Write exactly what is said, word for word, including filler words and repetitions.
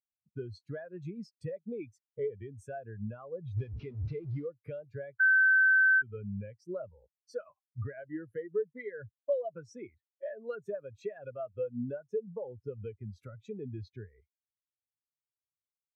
The strategies, techniques, and insider knowledge that can take your contract to the next level. So, grab your favorite beer, pull up a seat, and let's have a chat about the nuts and bolts of the construction industry.